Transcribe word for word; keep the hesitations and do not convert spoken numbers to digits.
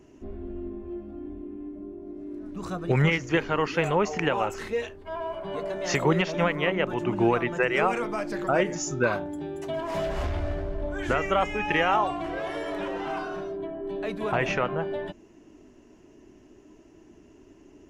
У меня есть две хорошие новости для вас. С сегодняшнего дня я буду говорить за Реал. А иди сюда. Да здравствует Реал. А еще одна.